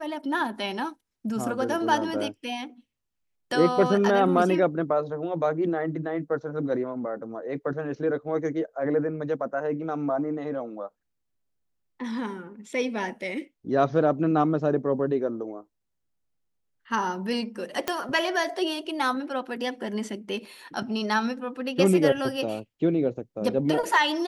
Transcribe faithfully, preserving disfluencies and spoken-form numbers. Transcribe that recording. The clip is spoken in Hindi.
पहले अपना आता है ना, हाँ दूसरों को तो हम बिल्कुल बाद में आता है। देखते हैं। तो एक परसेंट मैं अगर अंबानी मुझे, का अपने पास रखूंगा, बाकी नाइन्टी नाइन परसेंट सब गरीबों में बांटूंगा। एक परसेंट इसलिए रखूंगा क्योंकि अगले दिन मुझे पता है कि मैं अंबानी नहीं रहूंगा, हाँ सही बात है। या फिर अपने नाम में सारी प्रॉपर्टी कर लूंगा। हाँ बिल्कुल, तो पहले बात तो ये है कि नाम में प्रॉपर्टी आप कर नहीं सकते। अपनी नाम में प्रॉपर्टी क्यों कैसे नहीं कर कर लोगे? सकता, क्यों नहीं कर सकता जब जब मैं। तक साइन